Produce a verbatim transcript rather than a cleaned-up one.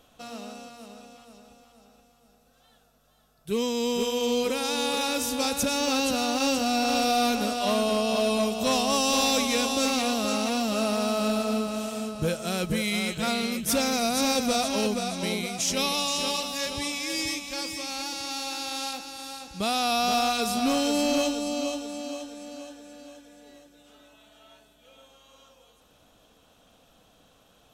دور از وطن آقای من به ابی انت و امی شاغبی کفن مظلوم